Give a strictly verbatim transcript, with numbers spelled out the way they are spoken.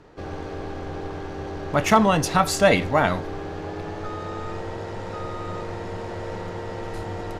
My tram lines have stayed, wow.